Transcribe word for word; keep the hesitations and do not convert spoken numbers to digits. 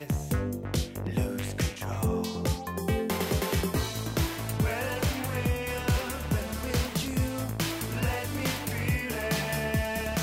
lose control. When will, when will you let me feel it?